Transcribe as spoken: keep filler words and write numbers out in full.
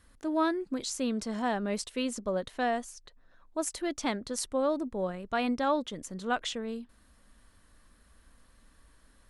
The one which seemed to her most feasible at first was to attempt to spoil the boy by indulgence and luxury.